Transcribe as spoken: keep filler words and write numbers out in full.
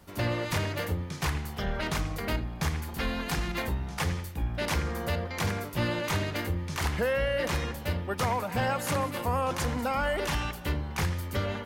Hey, we're gonna have some fun tonight.